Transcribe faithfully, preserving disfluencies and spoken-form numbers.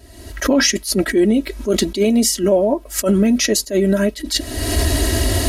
Torschützenkönig wurde Denis Law von Manchester United.